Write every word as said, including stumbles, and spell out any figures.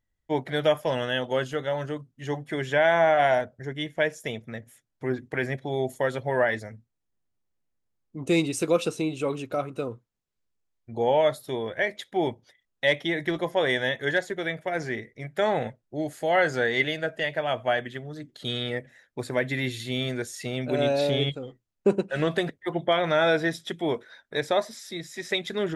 Pô, que nem eu tava falando, né? Eu gosto de jogar um jogo, jogo que eu já joguei faz tempo, né? Por, por exemplo, Forza Horizon. Entendi. Você gosta assim de jogos de carro, então? Gosto. É tipo, é que, aquilo que eu falei, né? Eu já sei o que eu tenho que fazer. Então, o Forza, ele ainda tem aquela vibe de musiquinha. Você vai dirigindo assim, É, bonitinho. então. Eu não tenho que me preocupar com nada. Às vezes, tipo, é só se, se sentir no